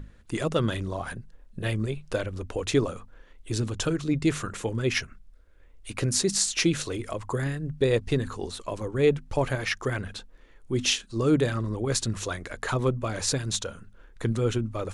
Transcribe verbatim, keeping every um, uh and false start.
The other main line, namely that of the Portillo, is of a totally different formation. It consists chiefly of grand bare pinnacles of a red potash granite, which low down on the western flank are covered by a sandstone, converted by the